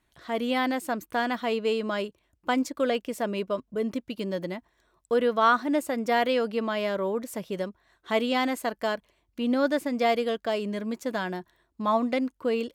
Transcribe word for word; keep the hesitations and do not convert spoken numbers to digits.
ഹരിയാന സംസ്ഥാന ഹൈവേയുമായി പഞ്ച്കുളയ്ക്ക് സമീപം ബന്ധിപ്പിക്കുന്നതിന് ഒരു വാഹനസഞ്ചാരയോഗ്യമായ റോഡ് സഹിതം ഹരിയാന സർക്കാർ വിനോദസഞ്ചാരികൾക്കായി നിർമ്മിച്ചതാണ് മൗണ്ടൻ ക്വയിൽ